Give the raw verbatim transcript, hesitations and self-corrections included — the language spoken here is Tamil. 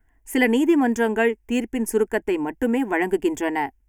சில நீதிமன்றங்கள் தீர்ப்பின் சுருக்கத்தை மட்டுமே வழங்குகின்றன.